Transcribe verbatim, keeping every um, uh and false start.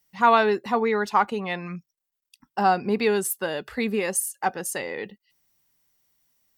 how I was, how we were talking in, uh, maybe it was the previous episode,